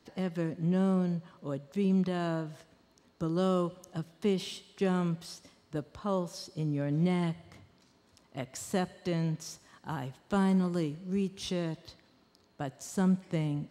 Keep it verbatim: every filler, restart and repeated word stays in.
ever known or dreamed of. Below a fish jumps the pulse in your neck. Acceptance, I finally reach it, but something